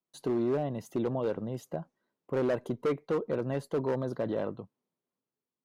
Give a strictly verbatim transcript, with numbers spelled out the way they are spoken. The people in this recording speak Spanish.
construida en estilo modernista por el arquitecto Ernesto Gómez Gallardo.